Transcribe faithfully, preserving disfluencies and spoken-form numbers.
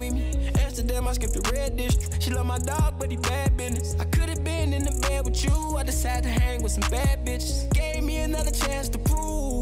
with me. Amsterdam, I skipped the red district. She love my dog, but he bad business. I could've been in the bed with you. I decided to hang with some bad bitches. Gave me another chance to prove